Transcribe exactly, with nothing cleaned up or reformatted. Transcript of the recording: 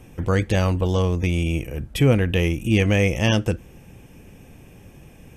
break down below the two hundred day E M A and the